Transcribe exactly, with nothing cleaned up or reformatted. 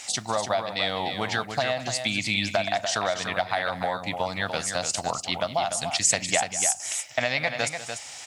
to grow revenue, would your plan just be to use that extra revenue to hire more people in your business to work even less? And she said yes. And I think at this